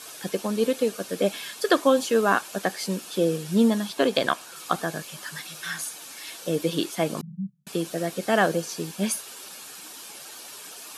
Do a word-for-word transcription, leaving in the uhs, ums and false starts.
立て込んでいるということで、ちょっと今週は私、にじゅうななひとりでのお届けとなります。えー、ぜひ最後まで見ていただけたら嬉しいです。